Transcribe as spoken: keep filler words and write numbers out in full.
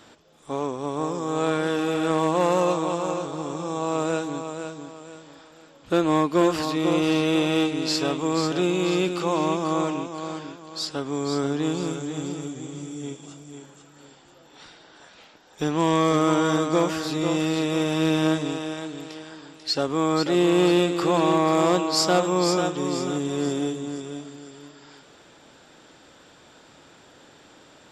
به ما گفتی صبوری کن صبوری، به ما گفتی صبوری کن صبوری.